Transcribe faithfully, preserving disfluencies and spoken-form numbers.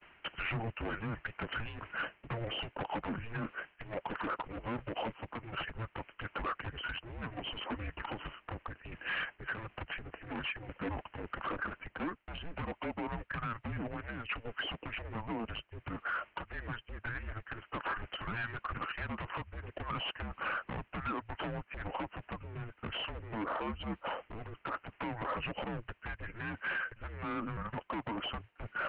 تكتشف توالين كتابين بواسطة قضائية الموقفة كمضاد وخاصة مصيبة تطبيق الأحكام السجنية النصوص عليه بخصوص التوقيتين مثل التدخين اثنين وعشرين من طرق توقيفات الاحتكار. تزيد الرقابة على مكان البيع وما نشوف في سوق الجملة ظاهرة جديدة قديمة جديدة هي التي استفحلت في الأيام الأخيرة تفضل من كل أشكال والتلاعب بالفواتير وخاصة السوق حاجة ومن تحت الطاولة حاجة أخرى. وبالتالي هنا لما الرقابة أشد